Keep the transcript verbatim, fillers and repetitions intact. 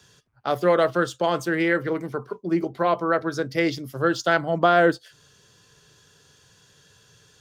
I'll throw out our first sponsor here. If you're looking for legal proper representation for first-time home buyers,